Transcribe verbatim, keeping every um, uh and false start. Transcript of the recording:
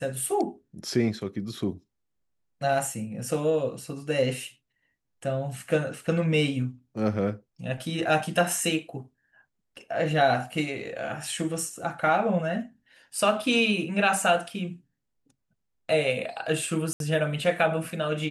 Você é do Sul? Sim, sou aqui do Sul. Ah, sim. Eu sou, sou do D F. Então fica, fica no meio. Aham. Aqui, aqui tá seco. Já que as chuvas acabam, né? Só que engraçado que é, as chuvas geralmente acabam no final de